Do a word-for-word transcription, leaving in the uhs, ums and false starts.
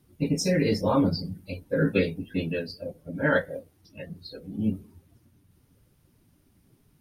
They considered Islamism a third way between those of America and the Soviet Union.